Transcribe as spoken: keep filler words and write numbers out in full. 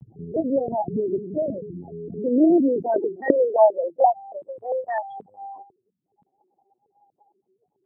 This may not be the case. Communities are dependent on the rest of the data.